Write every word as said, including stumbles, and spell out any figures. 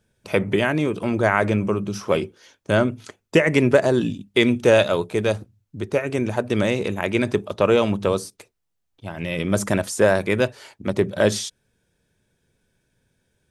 تحب يعني، وتقوم جاي عاجن برضو شويه. تمام. تعجن بقى ال- امتى او كده؟ بتعجن لحد ما ايه العجينه تبقى طريه ومتماسكه، يعني ماسكه نفسها كده، ما تبقاش